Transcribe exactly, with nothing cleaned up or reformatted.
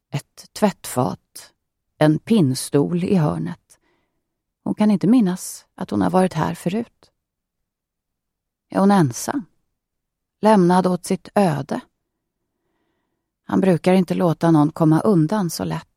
Ett tvättfat, en pinnstol i hörnet. Hon kan inte minnas att hon har varit här förut. Är hon ensam? Lämnad åt sitt öde? Han brukar inte låta någon komma undan så lätt.